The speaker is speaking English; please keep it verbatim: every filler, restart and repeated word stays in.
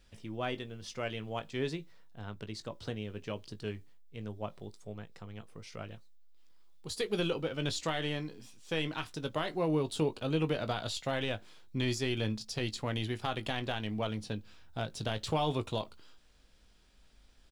Matthew Wade in an Australian white jersey, uh, but he's got plenty of a job to do in the whiteboard format coming up for Australia. We'll stick with a little bit of an Australian theme after the break, where we'll talk a little bit about Australia, New Zealand T twenties. We've had a game down in Wellington uh, today, twelve o'clock.